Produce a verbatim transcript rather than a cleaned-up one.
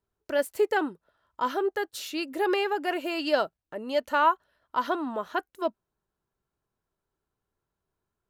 प्रस्थितम्। अहं तत् शीघ्रमेव गर्हेय, अन्यथा अहं महत्त्वपूर्णं भविष्यामि।